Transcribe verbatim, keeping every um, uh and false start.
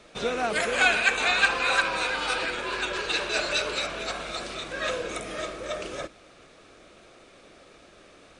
Shut up. Shut up.